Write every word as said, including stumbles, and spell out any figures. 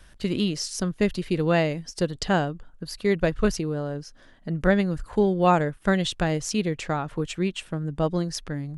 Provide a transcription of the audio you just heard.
To the east, some fifty feet away, stood a tub, obscured by pussy willows, and brimming with cool water furnished by a cedar trough which reached from the bubbling spring.